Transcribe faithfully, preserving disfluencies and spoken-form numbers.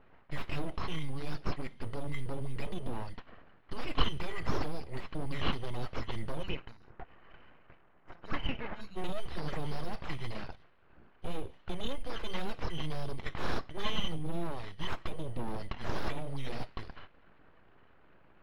This alkene reacts with the bromine-bromine double bond. Nitrogen doesn't start with formation of an oxygen bond. This is the non-size on that oxygen atom. Well, the non-size on the oxygen atom explain why this double bond is so reactive.